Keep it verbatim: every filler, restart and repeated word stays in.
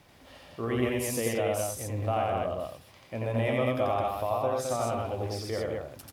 reinstate us in thy love. In the name of God, Father, Son, and Holy Spirit.